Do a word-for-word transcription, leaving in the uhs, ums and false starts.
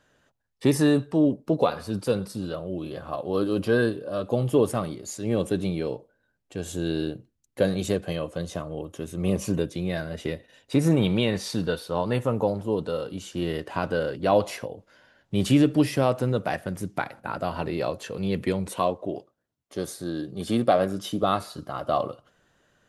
其实不不管是政治人物也好，我我觉得呃工作上也是，因为我最近有就是跟一些朋友分享我就是面试的经验啊那些。其实你面试的时候，那份工作的一些他的要求，你其实不需要真的百分之百达到他的要求，你也不用超过，就是你其实百分之七八十达到了。